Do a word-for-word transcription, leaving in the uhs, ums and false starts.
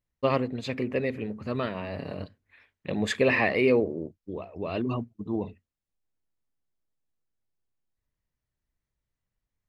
ظهرت مشاكل تانية في المجتمع، آه، مشكلة حقيقية و- و- وقالوها بوضوح.